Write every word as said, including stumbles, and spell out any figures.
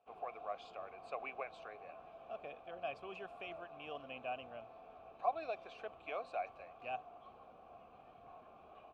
before the rush started, so we went straight in. Okay, very nice. What was your favorite meal in the main dining room? Probably like the shrimp gyoza, I think. Yeah.